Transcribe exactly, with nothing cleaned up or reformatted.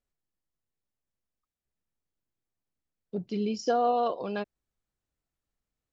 Utilizo una